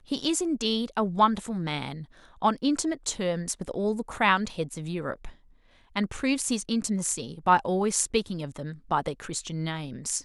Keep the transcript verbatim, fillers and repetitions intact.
He is indeed a wonderful man, on intimate terms with all the crowned heads of Europe, and proves his intimacy by always speaking of them by their Christian names.